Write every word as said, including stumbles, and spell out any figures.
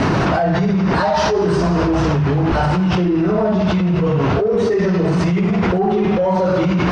ali à disposição do consumidor, a fim de que ele não adquira um produto ou que seja nocivo ou que possa vir